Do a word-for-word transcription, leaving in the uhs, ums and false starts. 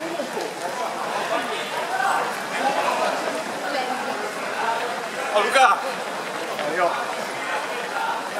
Oh Luca! Io.